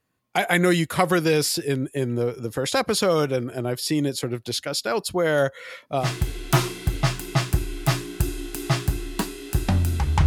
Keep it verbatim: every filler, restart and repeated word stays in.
I, I know you cover this in, in the, the first episode, and, and I've seen it sort of discussed elsewhere. Uh,